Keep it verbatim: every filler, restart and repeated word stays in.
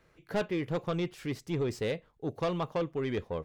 শিক্ষা তীৰ্থখনিত সৃষ্টি হৈছে উখল-মাখল পৰিৱেশৰ